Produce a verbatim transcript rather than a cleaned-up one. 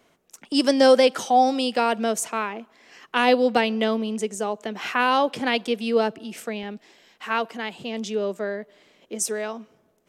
Even though they call me God Most High, I will by no means exalt them. How can I give you up, Ephraim? How can I hand you over, Israel?